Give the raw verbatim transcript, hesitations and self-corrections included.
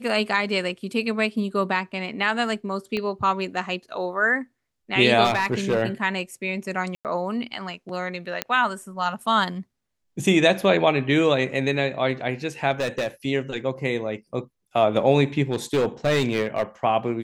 like I did, like you take a break and you go back in it. Now that like most people probably the hype's over, now yeah, you go back and sure. you can kind of experience it on your own and like learn and be like, wow, this is a lot of fun. See, that's what I want to do. Like, and then I, I, I just have that that fear of like, okay, like uh, the only people still playing it are probably